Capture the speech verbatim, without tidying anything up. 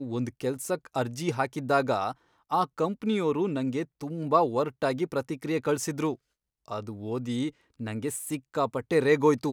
ಒಂದ್ ಕೆಲ್ಸಕ್ ಅರ್ಜಿ ಹಾಕಿದ್ದಾಗ ಆ ಕಂಪ್ನಿಯೋರು ನಂಗೆ ತುಂಬಾ ಒರ್ಟಾಗಿ ಪ್ರತಿಕ್ರಿಯೆ ಕಳ್ಸಿದ್ರು, ಅದ್ ಓದಿ ನಂಗೆ ಸಿಕ್ಕಾಪಟ್ಟೆ ರೇಗೋಯ್ತು.